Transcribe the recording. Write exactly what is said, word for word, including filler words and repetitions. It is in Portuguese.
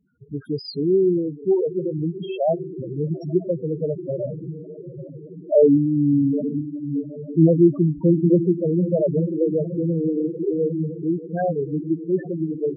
professor, pô, era muito chato, eu não conseguia fazer aquela parada. Aí, uma vez que quando você saiu para dentro da Gacena, eu falei, cara, eu depois que eu